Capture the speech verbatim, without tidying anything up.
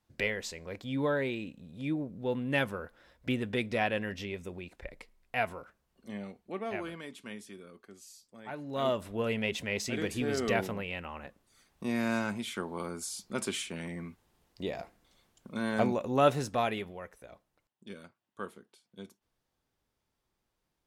embarrassing. Like, you are a, you will never be the big dad energy of the week pick, ever. Yeah. What about ever. William H. Macy, though? Because like, I love I, William H. Macy, but he too. was definitely in on it. Yeah, he sure was. That's a shame. Yeah. And, I lo- love his body of work, though. Yeah, perfect. It's